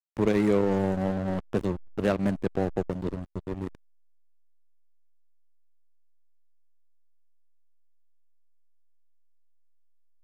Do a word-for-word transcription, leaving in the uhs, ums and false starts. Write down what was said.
pure io ho speso realmente poco quando sono stato lì.